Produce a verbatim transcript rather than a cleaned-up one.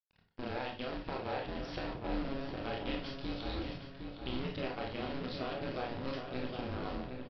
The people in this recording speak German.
Rayonverwaltungszentrum Rajenski, die mit der Rajon-Musabe beim ursprünglichen Namen